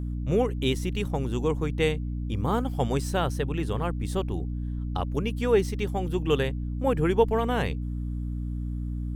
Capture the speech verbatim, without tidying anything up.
মোৰ এ.চি.টি. সংযোগৰ সৈতে ইমান সমস্যা আছে বুলি জনাৰ পিছতো আপুনি কিয় এ.চি.টি. সংযোগ ল'লে মই ধৰিব পৰা নাই।